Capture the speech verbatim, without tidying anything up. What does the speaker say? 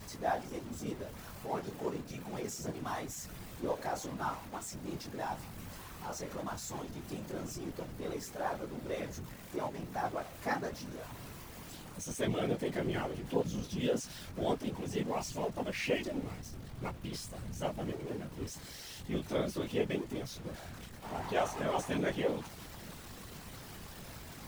atividade reduzida, onde colidir com esses animais e ocasionar um acidente grave. As reclamações de quem transita pela estrada do brejo têm aumentado a cada dia. Essa semana tem caminhada de todos os dias. Ontem, inclusive, o asfalto estava cheio de animais na pista, exatamente no meio da pista. E o trânsito aqui é bem intenso, né? Aqui nós temos aqui o